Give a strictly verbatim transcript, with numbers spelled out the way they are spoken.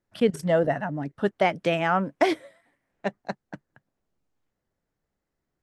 kids know that. I'm like, put that down.